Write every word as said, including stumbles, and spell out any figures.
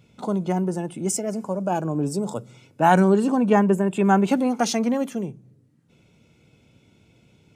کنی گند بزنی تو یه سری از این کارا برنامه‌ریزی میخواد. برنامه‌ریزی کنی گند بزنی توی مملکت، این قشنگی نمیتونی.